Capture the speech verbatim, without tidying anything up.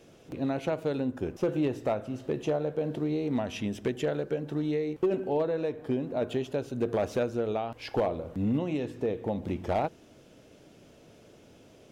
în așa fel încât să fie stații speciale pentru ei, mașini speciale pentru ei, în orele când aceștia se deplasează la școală. Nu este complicat.